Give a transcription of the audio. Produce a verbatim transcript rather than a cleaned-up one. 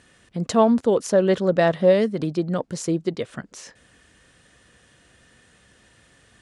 and Tom thought so little about her that he did not perceive the difference.